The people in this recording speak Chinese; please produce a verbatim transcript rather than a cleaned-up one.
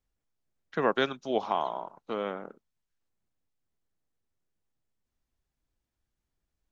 这本编的不好，对，